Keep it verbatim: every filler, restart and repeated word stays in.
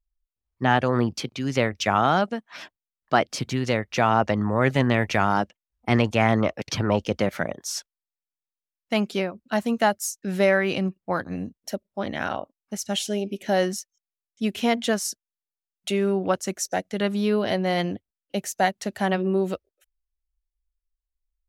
not only to do their job, but to do their job and more than their job, and again, to make a difference. Thank you. I think that's very important to point out, especially because you can't just do what's expected of you and then expect to kind of move